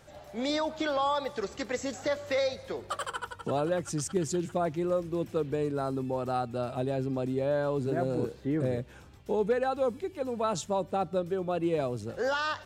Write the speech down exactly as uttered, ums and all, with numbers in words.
Mil quilômetros que precisa ser feito. O Alex esqueceu de falar que ele andou também lá no Morada, aliás, o Marielza. Não é possível. É. Ô, vereador, por que que não vai asfaltar também o Marielza? Lá